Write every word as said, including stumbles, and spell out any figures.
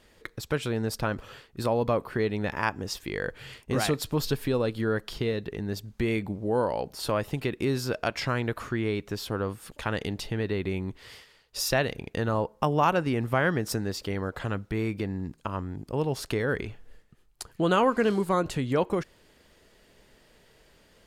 especially in this time, is all about creating the atmosphere. And right. so it's supposed to feel like you're a kid in this big world. So I think it is a, trying to create this sort of kind of intimidating setting. And a, a lot of the environments in this game are kind of big and um, a little scary. Well, now we're going to move on to Yoko.